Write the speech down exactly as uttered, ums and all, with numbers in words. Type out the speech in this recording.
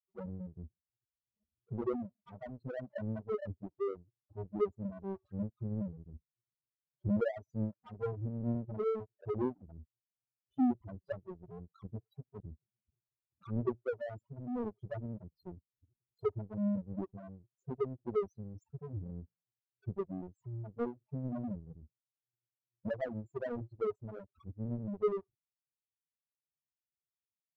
그들은 아담처럼 엉망을 앓을 때 거기에 생활을 당했습니다. 근데 아직 아버님과의 고백이란 피 발자국으로 가득 찼거든. 강독자가 사람을 기다린 같이 제사장 무리가 세겜길에서 사랑하니 그들이 생각을 행하는 내가 이스라엘 집에서 가진 일을